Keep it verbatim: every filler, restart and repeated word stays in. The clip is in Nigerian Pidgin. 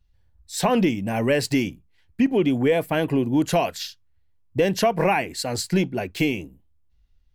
Sunday na rest day. People dey wear fine clothes go church, then chop rice and sleep like king.